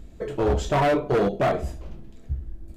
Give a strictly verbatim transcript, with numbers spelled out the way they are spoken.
or style, or both.